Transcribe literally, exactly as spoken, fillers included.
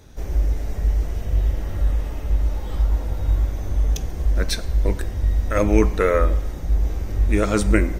Acha, okay. About uh, your husband.